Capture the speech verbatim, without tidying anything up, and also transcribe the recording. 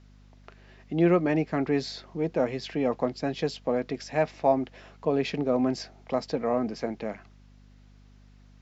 In Europe, many countries with a history of consensus politics have formed coalition governments clustered around the center.